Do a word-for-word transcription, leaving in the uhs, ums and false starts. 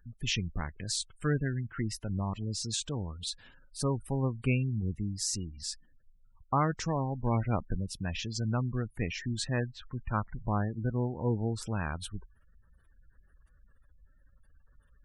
and fishing practice further increased the Nautilus's stores, so full of game were these seas. Our trawl brought up in its meshes a number of fish whose heads were topped by little oval slabs with